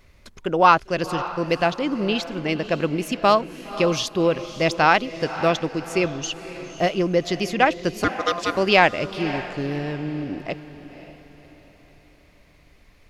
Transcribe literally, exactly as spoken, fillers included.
porque não há declarações complementares nem do Ministro, nem da Câmara Municipal, que é o gestor desta área, portanto nós não conhecemos uh, elementos adicionais, portanto só podemos avaliar aquilo que... Um,